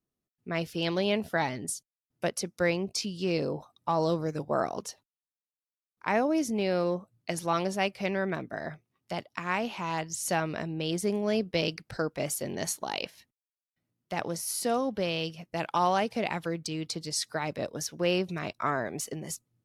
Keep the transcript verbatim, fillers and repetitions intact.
my family and friends, but to bring to you all over the world. I always knew, as long as I can remember, that I had some amazingly big purpose in this life that was so big that all I could ever do to describe it was wave my arms in this